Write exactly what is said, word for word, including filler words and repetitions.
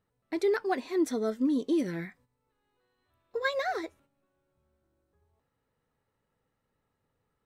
I do not want him to love me either. Why not?